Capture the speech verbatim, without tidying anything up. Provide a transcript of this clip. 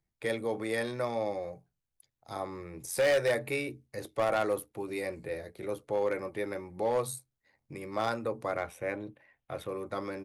que el gobierno am, cede aquí es para los pudientes. Aquí los pobres no tienen voz ni mando para hacer absolutamente